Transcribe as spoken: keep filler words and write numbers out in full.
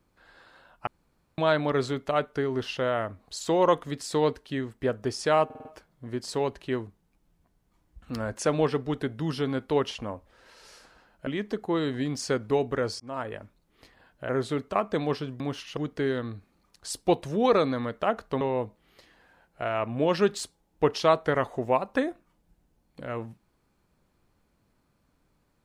А ми маємо результати лише сорок відсотків, п'ятдесят відсотків. Це може бути дуже неточно. Аналітикою він це добре знає. Результати можуть бути спотвореними, так? Тому е, можуть почати рахувати е,